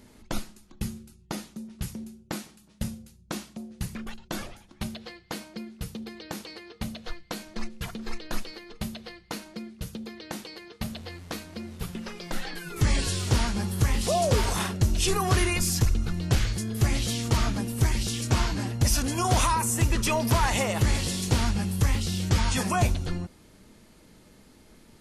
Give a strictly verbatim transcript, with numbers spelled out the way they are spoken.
You know what it is? Fresh ramen, fresh ramen. It's a new hot single joint right here. Fresh ramen, fresh ramen. You wait.